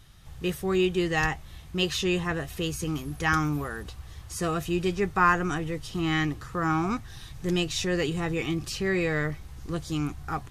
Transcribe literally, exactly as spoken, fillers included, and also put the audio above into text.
before you do that, make sure you have it facing downward. So if you did your bottom of your can chrome, then make sure that you have your interior looking up